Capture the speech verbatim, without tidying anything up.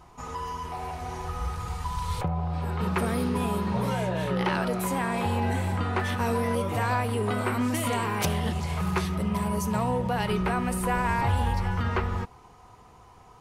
Running out of time, I really thought you were on my side, but now there's nobody by my side.